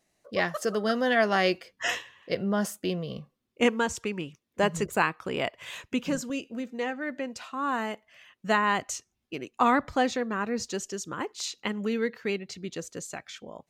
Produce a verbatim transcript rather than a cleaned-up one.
Yeah. So the women are like, it must be me. It must be me. That's mm-hmm. exactly it. Because we, we've never been taught that, you know, our pleasure matters just as much. And we were created to be just as sexual.